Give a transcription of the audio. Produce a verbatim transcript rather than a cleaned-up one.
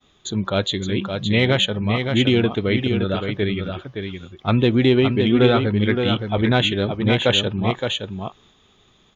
காட்சிகளை நேகா சர்மா வீடியோ எடுத்து வைத்திருந்ததாக தெரிகிறதாக தெரிகிறது அந்த வீடியோவை வெளியிடுவதாக மிரட்டி அவினாஷிடம் நேகா சர்மா